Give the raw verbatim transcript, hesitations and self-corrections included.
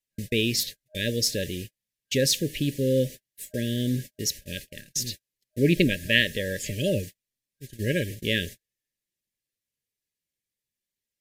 based Bible study just for people from this podcast. What do you think about that, Derek? Solid. That's a great idea. Yeah.